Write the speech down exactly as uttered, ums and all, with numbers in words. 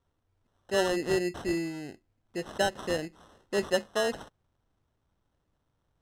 going into discussion is the first